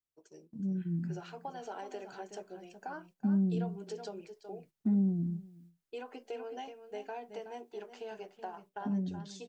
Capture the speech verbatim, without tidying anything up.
음, 그래서 학원에서 아이들을 가르쳐 보니까 이런 음, 문제점이 있고 음, 이렇기 때문에 내가 할 때는 이렇게 해야겠다라는 좀 음,